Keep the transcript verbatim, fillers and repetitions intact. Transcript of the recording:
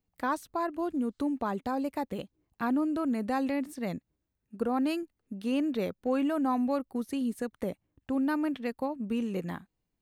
Kasparov ᱧᱩᱛᱩᱢ ᱯᱟᱞᱴᱟᱣ ᱞᱮᱠᱟᱛᱮ, ᱟᱱᱚᱱᱫᱚ ᱱᱮᱫᱟᱨᱞᱮᱸᱱᱰᱥ ᱨᱮᱱ ᱜᱨᱚᱱᱮᱝᱼᱜᱮᱱ ᱨᱮ ᱯᱳᱭᱞᱳ ᱱᱚᱢᱵᱚᱨ ᱠᱩᱥᱤ ᱦᱤᱥᱟᱹᱵᱛᱮ ᱴᱩᱨᱱᱟᱢᱮᱱᱴ ᱨᱮᱠᱚ ᱵᱤᱞᱚ ᱞᱮᱱᱟ ᱾